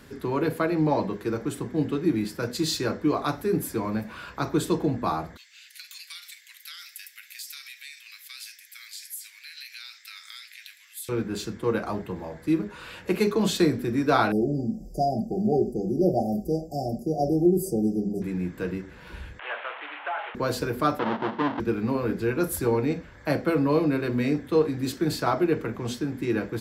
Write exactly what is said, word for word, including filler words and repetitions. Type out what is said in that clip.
fare in modo che da questo punto di vista ci sia più attenzione a questo comparto. Del settore automotive e che consente di dare un campo molto rilevante anche all'evoluzione del Made in Italy. L'attività che può essere fatta nei confronti delle nuove generazioni è per noi un elemento indispensabile per consentire a queste